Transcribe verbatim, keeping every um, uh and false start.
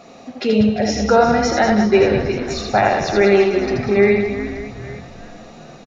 came as Gomez unveiled its files related to Hillary